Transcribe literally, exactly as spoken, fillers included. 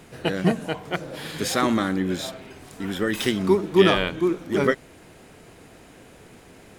Yeah. The sound man, he was he was very keen. Good, good, yeah. good. Yeah, very